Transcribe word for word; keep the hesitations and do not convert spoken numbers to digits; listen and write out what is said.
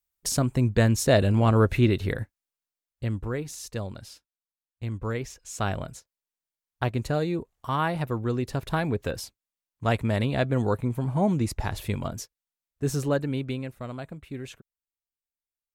something Ben said and want to repeat it here. Embrace stillness. Embrace silence. I can tell you, I have a really tough time with this. Like many, I've been working from home these past few months. This has led to me being in front of my computer screen